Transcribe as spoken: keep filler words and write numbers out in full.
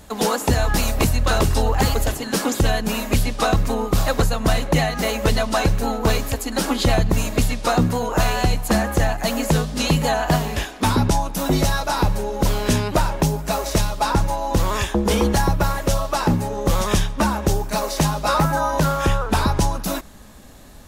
What's up, we busy babu. Ay, tati lukun shani, busy babu. It was on my dad, ay, when I might boo. Wait, tati lukun shani, busy babu. Ay, tata, ay, is up nigga. Babu to the babu. Babu kausha babu. Nida bado babu. Babu kausha babu. Babu to